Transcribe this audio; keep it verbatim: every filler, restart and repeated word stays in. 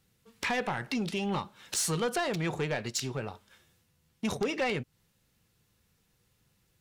拍板定钉了，死了再也没有悔改的机会了。你悔改也